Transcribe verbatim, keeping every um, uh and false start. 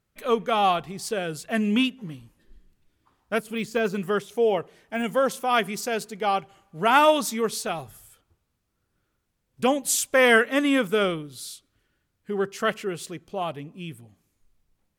O God, he says, and meet me. That's what he says in verse four. And in verse five, he says to God, rouse yourself. Don't spare any of those who were treacherously plotting evil.